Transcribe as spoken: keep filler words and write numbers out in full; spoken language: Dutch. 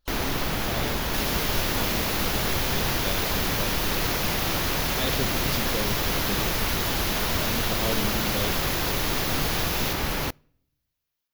eigen risico en de verhouding in de